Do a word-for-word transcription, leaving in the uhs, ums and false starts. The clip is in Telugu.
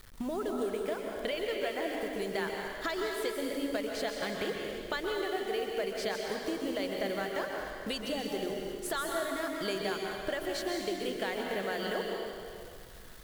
మూడు కూడిక రెండు ప్రణాళిక క్రింద హయ్యర్ సెకండరీ పరీక్ష అంటే పన్నెండవ గ్రేడ్ పరీక్ష ఉత్తీర్ణులైన తర్వాత విద్యార్థులు సాధారణ లేదా ప్రొఫెషనల్ డిగ్రీ కార్యక్రమాల్లో